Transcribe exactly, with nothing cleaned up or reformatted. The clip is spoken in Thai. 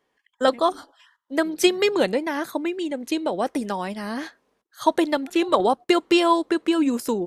แล้วก็น้ำจิ้มไม่เหมือนด้วยนะเขาไม่มีน้ำจิ้มแบบว่าตีน้อยนะเขาเป็นน้ำจิ้มแบบว่าเปรี้ยวๆเปรี้ยวๆยูสุ